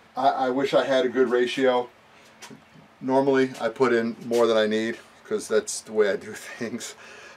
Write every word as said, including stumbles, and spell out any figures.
I, I wish I had a good ratio. Normally I put in more than I need because that's the way I do things.